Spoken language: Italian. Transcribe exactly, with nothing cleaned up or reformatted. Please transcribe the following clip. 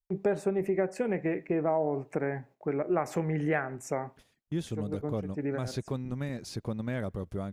impersonificazione che, che va oltre quella, la somiglianza. Io sono d'accordo, ma secondo me, secondo me era proprio anche